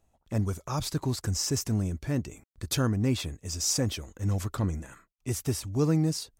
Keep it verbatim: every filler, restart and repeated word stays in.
And with obstacles consistently impending, determination is essential in overcoming them. It's this willingness,